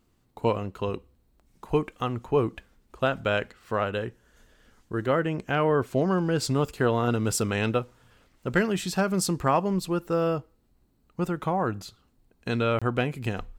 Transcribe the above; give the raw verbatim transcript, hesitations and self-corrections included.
quote unquote, quote unquote, clapback Friday regarding our former Miss North Carolina, Miss Amanda. Apparently she's having some problems with uh with her cards and uh, her bank account.